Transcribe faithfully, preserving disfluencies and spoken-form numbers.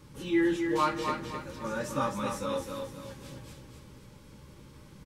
Tears watching. Well, I stopped myself.